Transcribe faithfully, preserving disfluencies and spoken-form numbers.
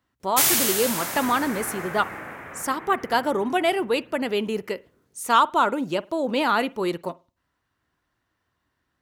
பார்த்ததுலயே மட்டமான மெஸ் இதுதான். சாப்பாட்டுக்காக ரொம்ப நேரம் வெயிட் பண்ண வேண்டியிருக்கு. சாப்பாடும் எப்பவுமே ஆறி போயிருக்கும்.